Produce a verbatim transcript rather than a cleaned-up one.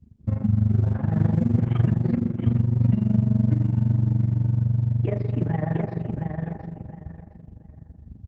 Yes, you have. Yes, you have.